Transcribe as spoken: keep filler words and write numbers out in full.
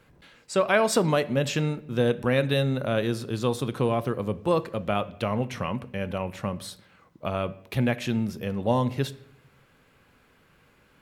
So I also might mention that Brandon uh, is, is also the co-author of a book about Donald Trump and Donald Trump's uh, connections and long history